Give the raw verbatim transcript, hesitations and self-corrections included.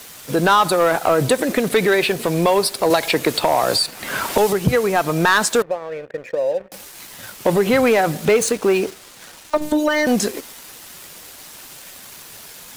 The knobs are, are a different configuration from most electric guitars. Over here we have a master volume control. Over here we have basically a blend